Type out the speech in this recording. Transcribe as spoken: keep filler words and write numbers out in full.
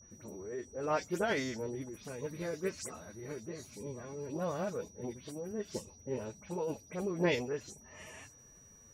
Like today, when he was saying, have you heard this guy? Have you heard this? You know, no, I haven't. And he was saying, well, listen, you know, come on, come with me and listen.